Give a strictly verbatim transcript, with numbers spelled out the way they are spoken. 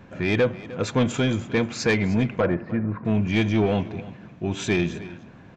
feira, as condições do tempo seguem muito parecidas com o dia de ontem, ou seja,